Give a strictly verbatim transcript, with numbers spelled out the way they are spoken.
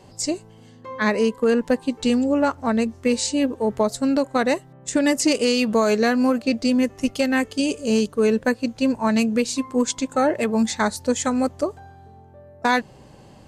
আর এই কোয়েল পাখির ডিমগুলো অনেক বেশি ও পছন্দ করে। শুনেছি এই ব্রয়লার মুরগির ডিমের থেকে নাকি এই কোয়েল পাখির ডিম অনেক বেশি পুষ্টিকর এবং স্বাস্থ্যসম্মত। তার